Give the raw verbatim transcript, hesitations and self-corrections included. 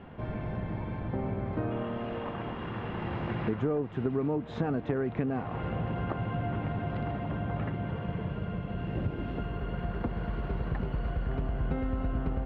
They drove to the remote sanitary canal.